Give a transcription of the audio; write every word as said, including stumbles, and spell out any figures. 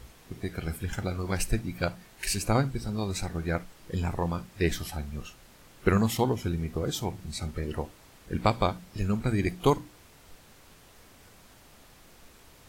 que refleja la nueva estética que se estaba empezando a desarrollar en la Roma de esos años. Pero no solo se limitó a eso en San Pedro. El Papa le nombra director